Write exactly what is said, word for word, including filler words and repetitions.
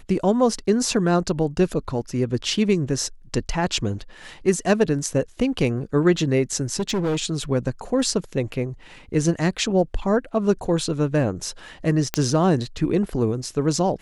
The almost insurmountable difficulty of achieving this detachment is evidence that thinking originates in situations where the course of thinking is an actual part of the course of events and is designed to influence the result.